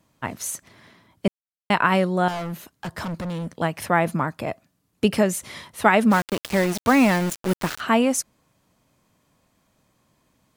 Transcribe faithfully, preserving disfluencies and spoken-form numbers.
lives. It's why I love a company like Thrive Market, because Thrive Market carries brands with the highest